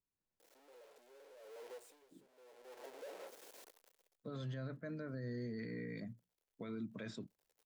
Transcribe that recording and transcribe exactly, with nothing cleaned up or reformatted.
Pues ya depende de, pues, del presupuesto